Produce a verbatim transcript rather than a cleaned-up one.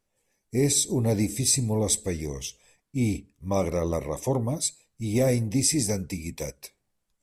És un edifici molt espaiós i, malgrat les reformes, hi ha indicis d'antiguitat.